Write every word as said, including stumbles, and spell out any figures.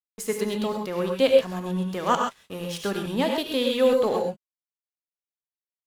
適切にとっておいて、たまに見ては、えー、一人にやけていようと